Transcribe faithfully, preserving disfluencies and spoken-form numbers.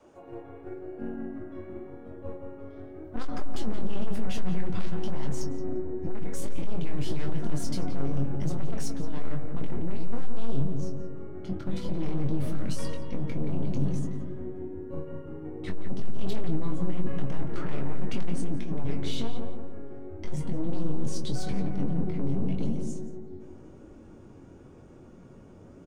Welcome to the Game for Treasure podcast. We're excited you're here with us today as we explore what it really means to put humanity first in communities. To engage in a movement about prioritizing connection as the means to strengthening communities.